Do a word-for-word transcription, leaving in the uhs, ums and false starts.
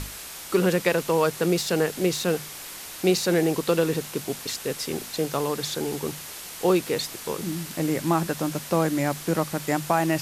kyllähän se kertoo, että missä ne, missä, missä ne niin kuin todelliset kipupisteet siinä, siinä taloudessa niin kuin oikeasti on. Mm, eli mahdotonta toimia byrokratian paineesta.